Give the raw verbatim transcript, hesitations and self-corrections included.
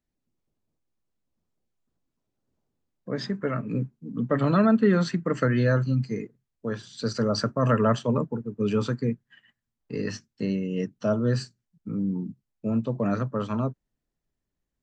Pues sí, pero mm, personalmente yo sí preferiría a alguien que pues este, la sepa arreglar sola, porque pues yo sé que este, tal vez mm, junto con esa persona